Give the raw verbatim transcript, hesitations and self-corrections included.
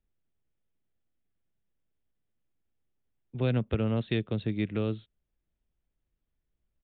Bueno, pero no, si de conseguirlos,